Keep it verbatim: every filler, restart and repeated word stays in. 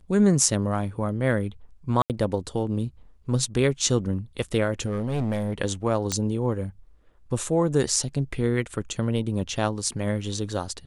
Women samurai who are married, my double told me, must bear children if they are to remain married as well as in the order, before the second period for terminating a childless marriage is exhausted.